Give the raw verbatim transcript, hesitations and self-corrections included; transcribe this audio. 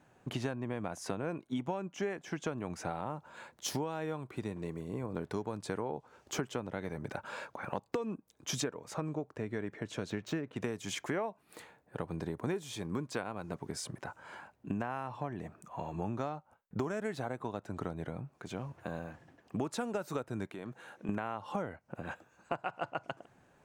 기자님의 맞서는 이번 주에 출전 용사 주하영 피디님이 오늘 두 번째로 출전을 하게 됩니다. 과연 어떤 주제로 선곡 대결이 펼쳐질지 기대해 주시고요. 여러분들이 보내주신 문자 만나보겠습니다. 나헐님, 어, 뭔가 노래를 잘할 것 같은 그런 이름, 그죠? 에, 모창 가수 같은 느낌. 나헐.